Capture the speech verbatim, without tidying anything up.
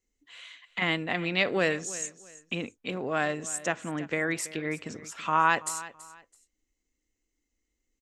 And I mean, it was, it, it was definitely very scary because it was hot.